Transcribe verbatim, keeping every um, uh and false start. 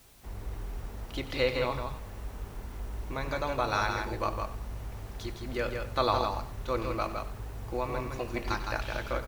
กิฟเทคเนาะมันก็ต้องบาลานซ์กูแบบกิฟเยอะตลอดจนแบบกูว่ามันคงอึดอัดแต่ก็